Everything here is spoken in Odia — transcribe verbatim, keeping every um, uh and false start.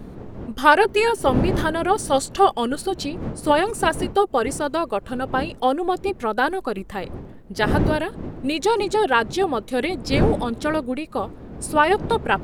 ଭାରତୀୟ ସମ୍ବିଧାନର ଷଷ୍ଠ ଅନୁସୂଚୀ ସ୍ୱୟଂଶାସିତ ପରିଷଦ ଗଠନ ପାଇଁ ଅନୁମତି ପ୍ରଦାନ କରିଥାଏ, ଯାହାଦ୍ୱାରା ନିଜ ନିଜ ରାଜ୍ୟ ମଧ୍ୟରେ ଯେଉଁ ଅଞ୍ଚଳଗୁଡ଼ିକ ସ୍ୱାୟତ୍ତପ୍ରାପ୍ତ